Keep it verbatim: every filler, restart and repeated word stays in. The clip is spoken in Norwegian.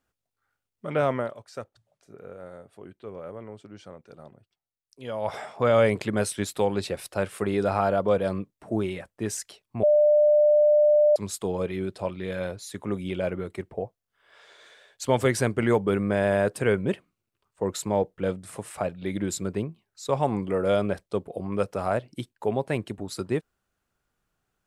Men det her med aksept eh, for utøver er vel noe som du kjenner til, Henrik? Ja, og jeg har egentlig mest lyst til å holde kjeft her, fordi det her er bare en poetisk må som står i utallige psykologilærebøker på. Så man for eksempel jobber med traumer, folk som har opplevd forferdelig grusomme ting, så handler det nettopp om dette her, ikke om å tenke positivt.